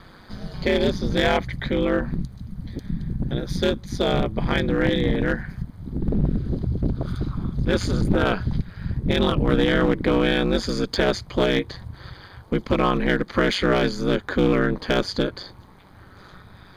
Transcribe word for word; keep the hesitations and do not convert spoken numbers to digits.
Okay, this is the after cooler, and it sits uh, behind the radiator. This is the inlet where the air would go in. This is a test plate we put on here to pressurize the cooler and test it.